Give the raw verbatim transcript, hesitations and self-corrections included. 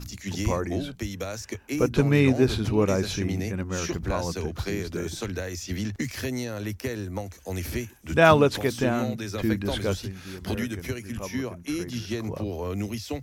But to me, this is what I see in American politics these days. Now let's get down to discussing the American Republican Trade Club.